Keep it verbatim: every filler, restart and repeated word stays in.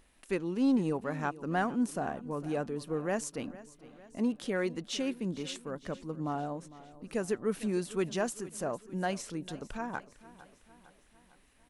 fiddle-leany over half the mountainside while the others were resting, and he carried the chafing dish for a couple of miles because it refused to adjust itself nicely to the pack.